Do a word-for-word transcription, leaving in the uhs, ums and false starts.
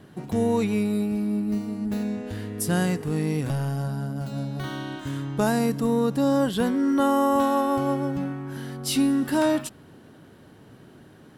孤影在对岸，摆渡的人啊，请开。